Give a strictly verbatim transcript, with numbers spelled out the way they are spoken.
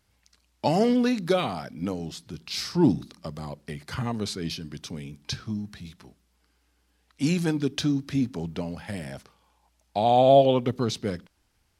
Only God knows the truth about a conversation between two people. Even the two people don't have all of the perspective.